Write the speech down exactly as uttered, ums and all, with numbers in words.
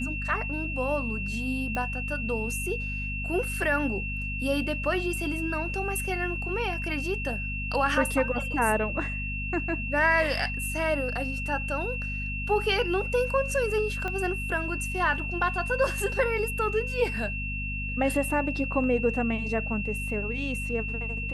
um, um bolo de batata doce com frango. E aí, depois disso, eles não estão mais querendo comer, acredita? Ou a Porque gostaram. Velho, sério, a gente tá tão... Porque não tem condições a gente ficar fazendo frango desfiado com batata doce pra eles todo dia. Mas você sabe que comigo também já aconteceu isso? E a